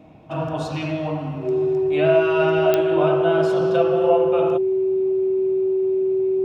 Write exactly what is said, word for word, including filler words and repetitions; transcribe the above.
المسلمون يا أيها الناس اتقوا ربكم